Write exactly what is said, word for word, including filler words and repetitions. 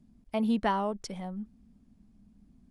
And he bowed to him.